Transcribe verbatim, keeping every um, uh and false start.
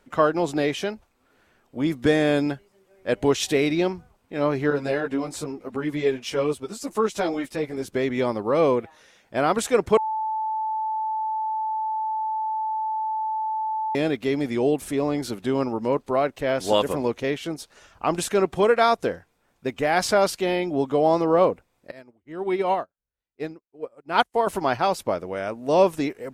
Cardinals Nation. We've been at Busch Stadium, you know, here and there doing some abbreviated shows, but this is the first time we've taken this baby on the road, and I'm just going to put in. It gave me the old feelings of doing remote broadcasts at different locations. I'm just going to put it out there. The Gas House Gang will go on the road, and here we are. In not far from my house, by the way. I love the